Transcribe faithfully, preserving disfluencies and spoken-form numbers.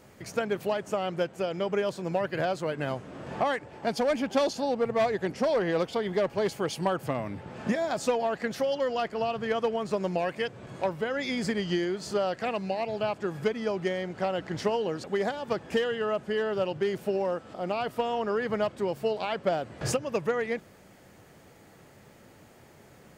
Extended flight time that uh, nobody else in the market has right now. All right, and so why don't you tell us a little bit about your controller here? Looks like you've got a place for a smartphone. Yeah, so our controller, like a lot of the other ones on the market, are very easy to use, uh, kind of modeled after video game kind of controllers. We have a carrier up here that'll be for an iPhone or even up to a full iPad. Some of the very